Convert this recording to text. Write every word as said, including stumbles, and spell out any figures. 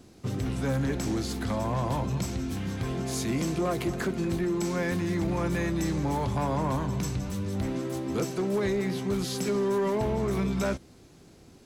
Then it was calm. Seemed like it couldn't do anyone any more harm. But the waves were still rolling that